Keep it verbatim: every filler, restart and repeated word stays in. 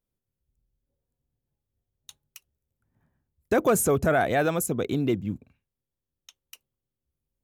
Takwas sau tara ya zama saba'in da biyu.